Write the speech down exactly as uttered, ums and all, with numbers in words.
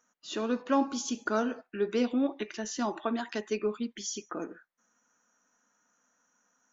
Sur le plan piscicole, le Bayron est classé en première catégorie piscicole.